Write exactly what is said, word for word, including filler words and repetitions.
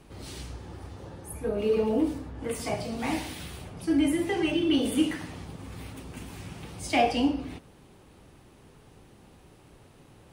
Slowly remove the stretching mat. So this is the very basic stretching.